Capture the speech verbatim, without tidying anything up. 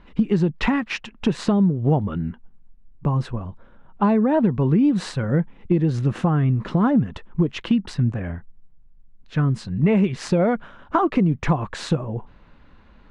He is attached to some woman. Boswell. I rather believe, sir, it is the fine climate which keeps him there. Johnson. Nay, sir, how can you talk so?